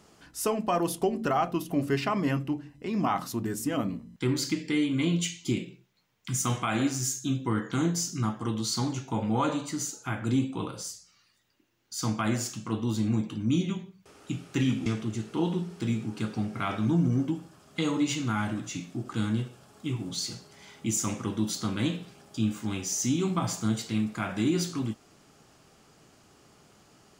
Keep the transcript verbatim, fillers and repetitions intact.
são para os contratos com fechamento em março desse ano. Temos que ter em mente que são países importantes na produção de commodities agrícolas. São países que produzem muito milho e trigo. Dentro de todo o trigo que é comprado no mundo é originário de Ucrânia e Rússia. E são produtos também que influenciam bastante, tem cadeias produtivas